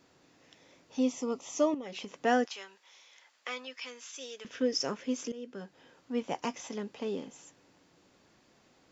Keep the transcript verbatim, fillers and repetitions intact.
He's worked so much with Belgium, and you can see the fruits of his labor with the excellent players.